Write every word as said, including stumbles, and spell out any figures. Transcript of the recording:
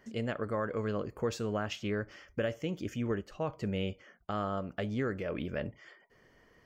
in that regard over the course of the last year. But I think if you were to talk to me um, a year ago even,